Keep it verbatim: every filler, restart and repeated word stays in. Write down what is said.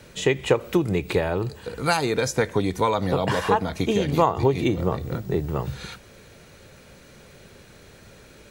Csak tudni kell. Ráéreztek, hogy itt valamilyen ablakot hát neki kell nyitni. Így van, hogy így van, így van. Így van.